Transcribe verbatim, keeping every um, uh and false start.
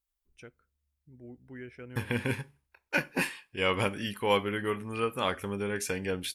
Bu, bu yaşanıyor. Ya ben ilk o haberi gördüğümde zaten aklıma direkt sen gelmiştin.